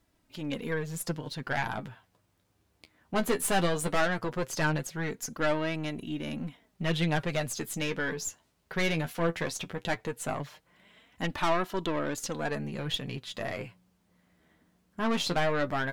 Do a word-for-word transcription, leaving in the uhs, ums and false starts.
can get irresistible to grab. Once it settles, the barnacle puts down its roots, growing and eating, nudging up against its neighbors, creating a fortress to protect itself, and powerful doors to let in the ocean each day. I wish that I were a barnacle.